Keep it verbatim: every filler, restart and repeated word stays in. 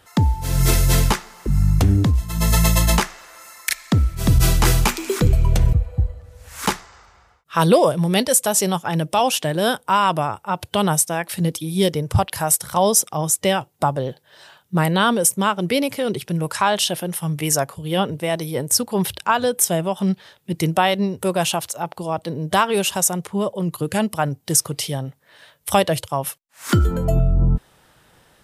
Hallo, im Moment ist das hier noch eine Baustelle, aber ab Donnerstag findet ihr hier den Podcast Raus aus der Bubble. Mein Name ist Maren Benecke und ich bin Lokalchefin vom Weser-Kurier und werde hier in Zukunft alle zwei Wochen mit den beiden Bürgerschaftsabgeordneten Dariusz Hasanpur und Gökhan Brandt diskutieren. Freut euch drauf.